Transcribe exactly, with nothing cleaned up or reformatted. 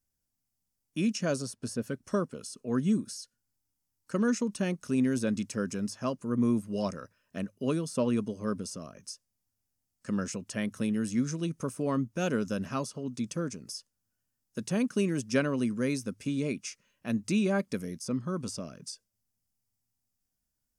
Each has a specific purpose or use. Commercial tank cleaners and detergents help remove water and oil-soluble herbicides. Commercial tank cleaners usually perform better than household detergents. The tank cleaners generally raise the pH and deactivate some herbicides.